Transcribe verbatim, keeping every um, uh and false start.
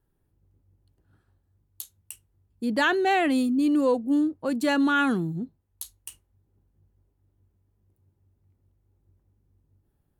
Ìdá mẹ́rin nínú ogún ó jẹ́ márùn-ún.